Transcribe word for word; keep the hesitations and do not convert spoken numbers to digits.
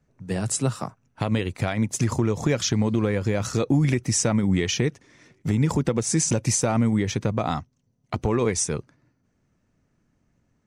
בהצלחה. האמריקאים הצליחו להוכיח שמודול הירח ראוי לטיסה מאוישת, והניחו את הבסיס לטיסה המאוישת הבאה, אפולו עשר.